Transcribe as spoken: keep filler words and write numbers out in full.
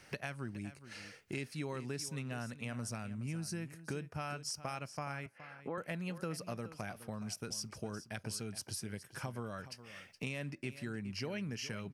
every week. If you're if listening you're on listening Amazon, on Amazon Music, Music, Goodpods, Spotify, Spotify, or any of those other platforms that support episode-specific cover art. And if you're enjoying the show,